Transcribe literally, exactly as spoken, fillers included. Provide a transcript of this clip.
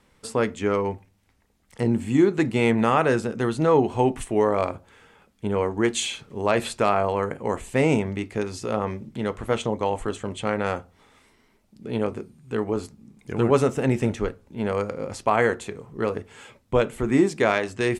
just like Joe, and viewed the game not as, there was no hope for a, you know, a rich lifestyle or, or fame, because, um, you know, professional golfers from China, you know, the, there was, there wasn't anything to it, you know, aspire to really. But for these guys, they